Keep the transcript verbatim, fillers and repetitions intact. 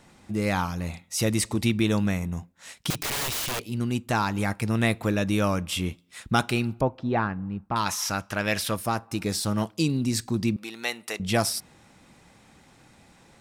ideale, sia discutibile o meno. Chi cresce in un'Italia che non è quella di oggi, ma che in pochi anni passa attraverso fatti che sono indiscutibilmente già